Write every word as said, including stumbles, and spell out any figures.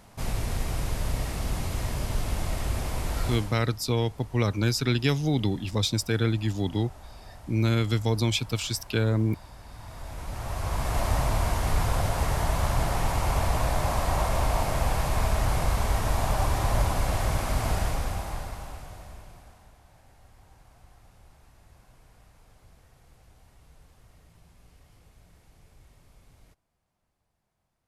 Bardzo popularna jest religia voodoo i właśnie z tej religii voodoo wywodzą się te wszystkie